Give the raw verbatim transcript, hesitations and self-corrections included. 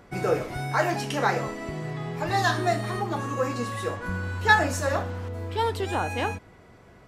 믿어요. 나를 지켜봐요. 발레나 한, 한 번만 부르고 해주십시오. 피아노 있어요? 피아노 칠 줄 아세요?